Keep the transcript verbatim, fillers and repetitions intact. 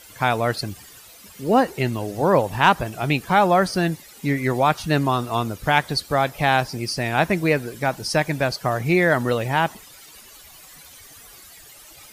Kyle Larson. What in the world happened? I mean, Kyle Larson, you're, you're watching him on, on the practice broadcast, and he's saying, I think we have got the second best car here. I'm really happy.